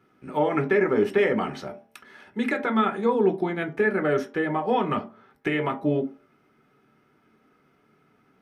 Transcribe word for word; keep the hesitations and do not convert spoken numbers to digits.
on terveysteemansa. Mikä tämä joulukuinen terveysteema on? Teemakuu